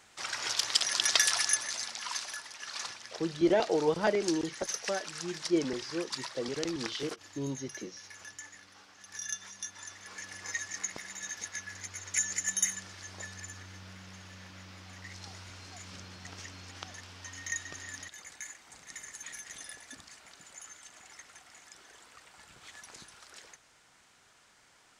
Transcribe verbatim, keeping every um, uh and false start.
kugira uruhare mu ifatwa ry'ibyemezo bitanyuranyije n'inzitizi